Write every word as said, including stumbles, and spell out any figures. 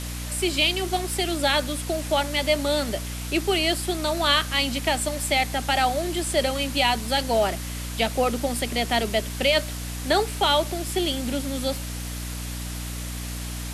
Oxigênio vão ser usados conforme a demanda e por isso não há a indicação certa para onde serão enviados agora. De acordo com o secretário Beto Preto, não faltam cilindros nos hospitais.